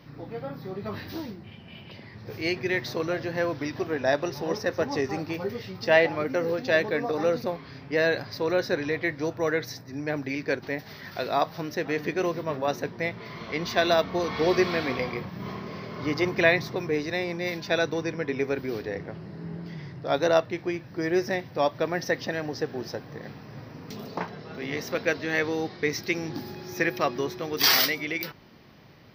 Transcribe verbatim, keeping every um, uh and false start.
तो A grade solar जो है वो बिल्कुल रिलायबल सोर्स है परचेजिंग की, चाहे इन्वर्टर हो चाहे कंट्रोलर्स हो या सोलर से रिलेटेड जो प्रोडक्ट्स जिनमें हम डील करते हैं, अगर आप हमसे बेफिक्र होकर मंगवा सकते हैं। इंशाल्लाह आपको दो दिन में मिलेंगे। ये जिन क्लाइंट्स को हम भेज रहे हैं इन्हें इंशाल्लाह दो दिन में डिलीवर भी हो जाएगा। तो अगर आपकी कोई क्वेरीज़ हैं तो आप कमेंट सेक्शन में मुझसे पूछ सकते हैं। तो ये इस वक्त जो है वो पेस्टिंग सिर्फ आप दोस्तों को दिखाने के लिए